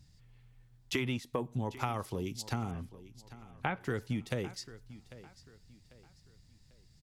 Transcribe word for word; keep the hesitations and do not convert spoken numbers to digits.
J D spoke more powerfully each time. After a few takes,